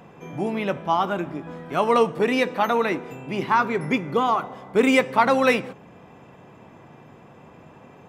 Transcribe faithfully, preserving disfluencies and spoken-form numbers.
பூமியில பாதம் இருக்கு. எவ்வளவு பெரிய கடவுளை, we have a big God, பெரிய கடவுளை